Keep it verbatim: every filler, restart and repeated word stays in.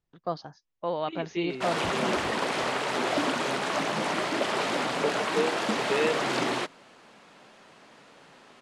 cosas o a Sí, percibir sí. cosas. Cosas pueden suceder